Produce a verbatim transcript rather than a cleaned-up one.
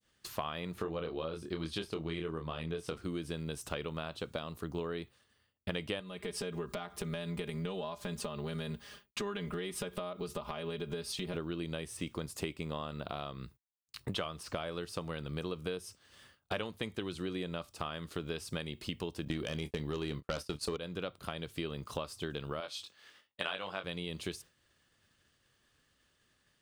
fine for what it was. It was just a way to remind us of who is in this title match at Bound for Glory. And again, like I said, we're back to men getting no offense on women. Jordynne Grace, I thought, was the highlight of this. She had a really nice sequence taking on um, John Skyler somewhere in the middle of this. I don't think there was really enough time for this many people to do anything really impressive, so it ended up kind of feeling clustered and rushed. And I don't have any interest